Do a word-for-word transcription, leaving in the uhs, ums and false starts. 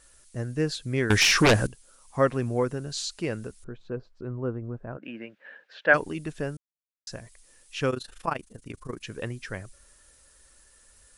and this mere shred, hardly more than a skin that persists in living without eating, stoutly defends the sack, shows fight at the approach of any tramp.